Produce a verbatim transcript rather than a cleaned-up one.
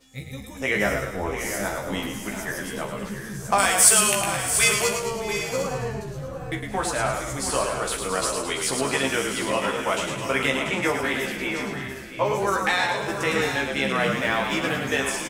I think I got it for you. Alright, so we, we, we, we course out. We still have Chris for the rest of the week, so we'll get into a few other questions. But again, you can go read it over at the Daily Olympian right now, even amidst